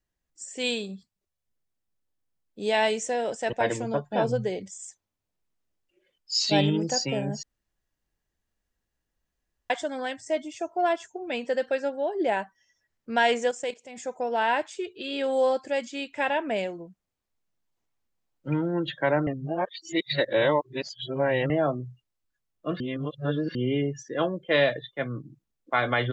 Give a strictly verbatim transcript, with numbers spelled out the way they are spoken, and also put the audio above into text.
Sim. E aí você se Vale muito apaixonou a por causa pena. deles. Vale Sim, muito a sim. pena. Eu não lembro se é de chocolate com menta, depois eu vou olhar. Mas eu sei que tem chocolate e o outro é de caramelo. Hum, de caramelo. Ah, acho que seja. É, o preço já é mesmo. Vamos ver, vamos fazer esse. É um que é, acho que é mais